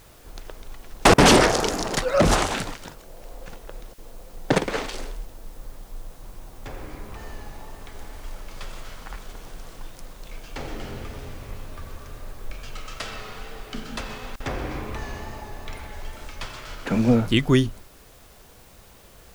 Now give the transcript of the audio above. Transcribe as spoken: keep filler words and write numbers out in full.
Chỉ huy,